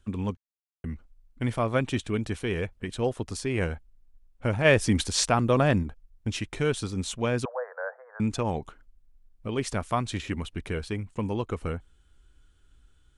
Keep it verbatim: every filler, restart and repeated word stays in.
and looked at him, and if I ventures to interfere, it's awful to see her. Her hair seems to stand on end, and she curses and swears away in her heathen talk. At least I fancy she must be cursing, from the look of her.